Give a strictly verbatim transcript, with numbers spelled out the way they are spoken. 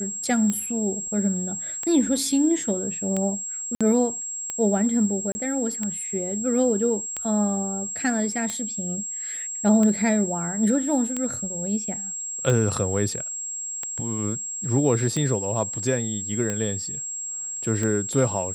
降速或者什么的。那你说新手的时候，比如说我完全不会，但是我想学，比如说我就呃看了一下视频，然后我就开始玩儿。你说这种是不是很危险啊？呃，很危险。不，如果是新手的话，不建议一个人练习，就是最好